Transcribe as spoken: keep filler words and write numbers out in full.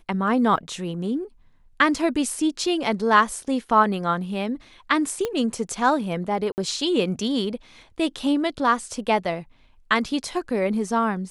Am I not dreaming? And her beseeching and lastly fawning on him, and seeming to tell him that it was she indeed, they came at last together, and he took her in his arms.